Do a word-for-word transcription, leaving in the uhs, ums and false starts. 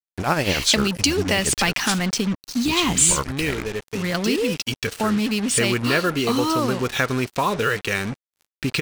And I answer. And we do this by commenting, yes. Or knew that if they really? didn't eat the fruit, or maybe we say, they would never be able oh. to live with Heavenly Father again because